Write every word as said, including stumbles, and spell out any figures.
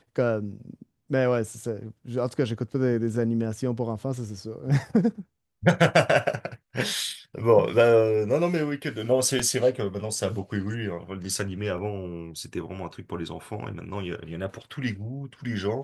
Comme, mais ouais, c'est ça. J- En tout cas, j'écoute pas des, des animations pour enfants, ça c'est sûr. Bon, bah, euh, non, non, mais oui, que, non, c'est c'est vrai que maintenant ça a beaucoup évolué, hein. Le dessin animé avant, on- c'était vraiment un truc pour les enfants, et maintenant il y, a- il y en a pour tous les goûts, tous les genres.